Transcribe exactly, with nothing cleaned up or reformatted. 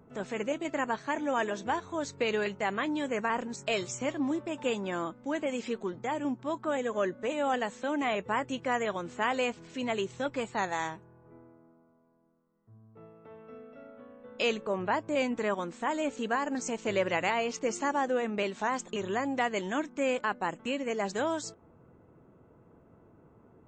Christopher debe trabajarlo a los bajos, pero el tamaño de Barnes, el ser muy pequeño, puede dificultar un poco el golpeo a la zona hepática de González, finalizó Quezada. El combate entre González y Barnes se celebrará este sábado en Belfast, Irlanda del Norte, a partir de las dos.